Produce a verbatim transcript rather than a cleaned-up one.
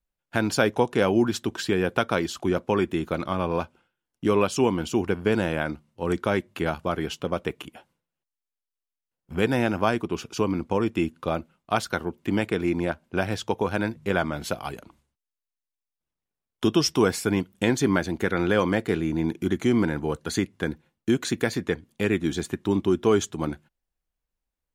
Hän sai kokea uudistuksia ja takaiskuja politiikan alalla, jolla Suomen suhde Venäjään oli kaikkea varjostava tekijä. Venäjän vaikutus Suomen politiikkaan askarrutti Mäkeliniä lähes koko hänen elämänsä ajan. Tutustuessani ensimmäisen kerran Leo Mäkelinin yli kymmenen vuotta sitten yksi käsite erityisesti tuntui toistuman